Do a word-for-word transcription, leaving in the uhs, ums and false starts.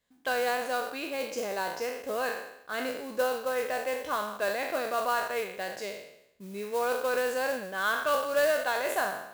तयार जावपी हे झेलाचे थर आनी उदक गळटा तें थांबतलें खंय बाबा आतां एकदांचें. निवळ करसर नाका पुरो जातालें सामकें.